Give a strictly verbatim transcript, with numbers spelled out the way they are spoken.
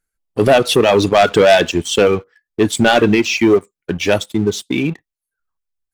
Well, that's what I was about to add you. So it's not an issue of adjusting the speed.